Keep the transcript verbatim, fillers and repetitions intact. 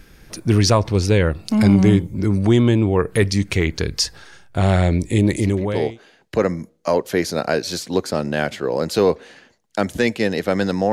The result was there, mm-hmm. and the, the women were educated um, in in a People way. Put them out facing. It just looks unnatural, and so I'm thinking if I'm in the morning.